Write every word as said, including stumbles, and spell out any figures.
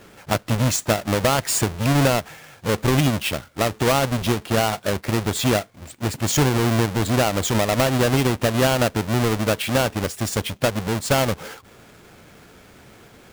attivista Novax di una eh, provincia, l'Alto Adige, che ha, eh, credo sia, l'espressione lo innervosirà, ma insomma la maglia nera italiana per numero di vaccinati, la stessa città di Bolzano.